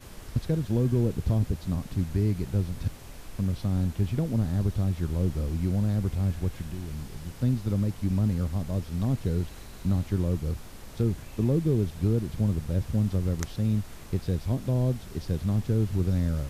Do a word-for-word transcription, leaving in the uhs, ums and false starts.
It's got its logo at the top. It's not too big. It doesn't take from the sign, because you don't want to advertise your logo. You want to advertise what you're doing. The things that'll make you money are hot dogs and nachos, not your logo. So the logo is good. It's one of the best ones I've ever seen. It says hot dogs. It says nachos with an arrow.